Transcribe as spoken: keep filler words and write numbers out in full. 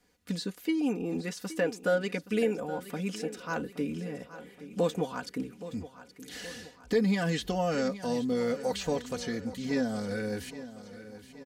filosofien i en vis forstand stadigvæk er blind over for helt centrale dele af vores moralske liv. Hmm. Den her historie om øh, Oxford-kvartetten, de her øh,